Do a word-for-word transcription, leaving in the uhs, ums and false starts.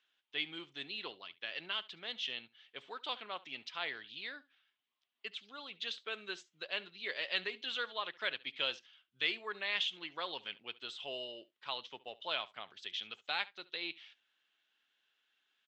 they move the needle like that. And not to mention, if we're talking about the entire year, it's really just been this the end of the year. And they deserve a lot of credit because they were nationally relevant with this whole college football playoff conversation. The fact that they